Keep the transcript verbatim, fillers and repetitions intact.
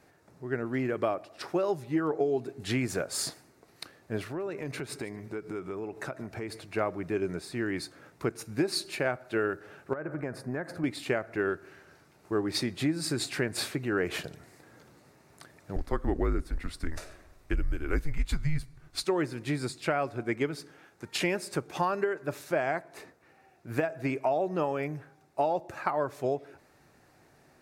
We're going to read about twelve-year-old Jesus. And it's really interesting that the, the little cut and paste job we did in the series puts this chapter right up against next week's chapter where we see Jesus' transfiguration. And we'll talk about why that's interesting in a minute. I think each of these stories of Jesus' childhood, they give us the chance to ponder the fact that the all-knowing, all-powerful,